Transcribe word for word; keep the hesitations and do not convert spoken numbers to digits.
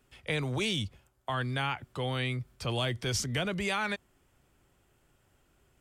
And we are not going to like this. I'm going to be honest.